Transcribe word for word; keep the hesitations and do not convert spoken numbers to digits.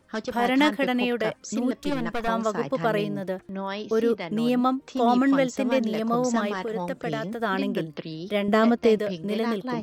ഭരണഘടനയുടെ നൂറ്റി ഒൻപതാം വകുപ്പ് പറയുന്നത് ഒരു നിയമം കോമൺവെൽത്തിന്റെ നിയമവുമായി പൊരുത്തപ്പെടാത്തതാണെങ്കിൽ രണ്ടാമത്തേത് നിലനിൽക്കും.